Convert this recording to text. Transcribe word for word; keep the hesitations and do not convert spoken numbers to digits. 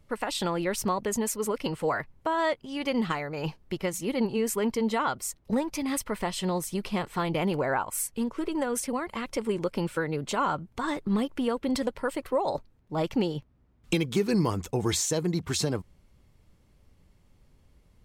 Professional your small business was looking for. But you didn't hire me because you didn't use LinkedIn Jobs. LinkedIn has professionals you can't find anywhere else, including those who aren't actively looking for a new job, but might be open to the perfect role, like me. In a given month, over seventy percent of